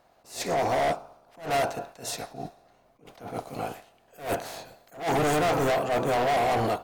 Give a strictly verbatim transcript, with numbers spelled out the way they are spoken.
تسعها فلا تتسعوا. متفق عليه. Evet. Ebu Hureyre radıyallahu anh